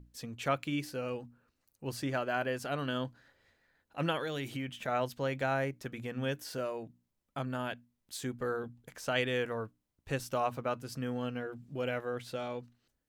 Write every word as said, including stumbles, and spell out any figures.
Sing Chucky, so we'll see how that is. I don't know. I'm not really a huge Child's Play guy to begin with, so I'm not super excited or pissed off about this new one or whatever. So